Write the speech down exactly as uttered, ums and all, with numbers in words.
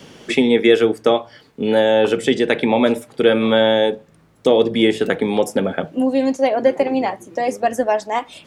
Silnie wierzył w to, że przyjdzie taki moment, w którym to odbije się takim mocnym echem. Mówimy tutaj o determinacji, to jest bardzo ważne.